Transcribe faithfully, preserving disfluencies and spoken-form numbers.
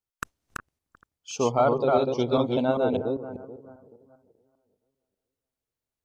شوهر داره جدا که نداره.